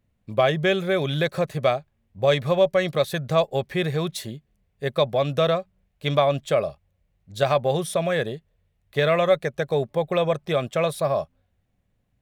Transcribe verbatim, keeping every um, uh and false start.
ବାଇବେଲ୍‌ରେ ଉଲ୍ଲେଖ ଥିବା ବୈଭବ ପାଇଁ ପ୍ରସିଦ୍ଧ ଓଫିର୍ ହେଉଛି ଏକ ବନ୍ଦର କିମ୍ବା ଅଞ୍ଚଳ ଯାହା ବହୁ ସମୟରେ କେରଳର କେତେକ ଉପକୂଳବର୍ତ୍ତୀ ଅଞ୍ଚଳ ସହ